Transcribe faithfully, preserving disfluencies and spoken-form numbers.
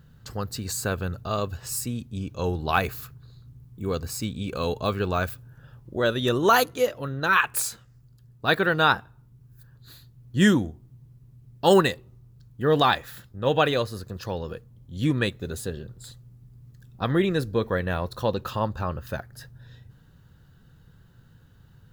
twenty-seven of C E O Life. You are the C E O of your life, whether you like it or not. Like it or not, you own it. Your life. Nobody else is in control of it. You make the decisions. I'm reading this book right now. It's called The Compound Effect.